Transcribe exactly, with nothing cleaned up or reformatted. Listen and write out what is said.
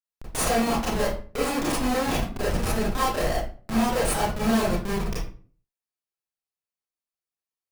So much of it isn't just knowing, but becoming habit, and habits I've known.